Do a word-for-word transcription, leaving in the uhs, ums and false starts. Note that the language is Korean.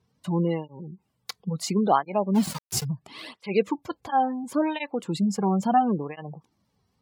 저는 뭐 지금도 아니라고는 할 수 없지만 되게 풋풋한 설레고 조심스러운 사랑을 노래하는 곡